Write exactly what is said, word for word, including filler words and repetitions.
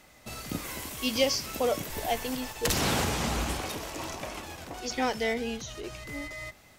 He just put up, I think he's put, he's not there, he's fake.